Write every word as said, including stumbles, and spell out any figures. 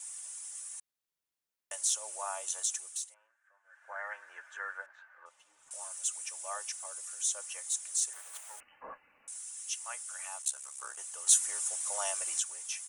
and so wise as to abstain from requiring the observance of a few forms which a large part of her subjects considered as holy, she might perhaps have averted those fearful calamities which,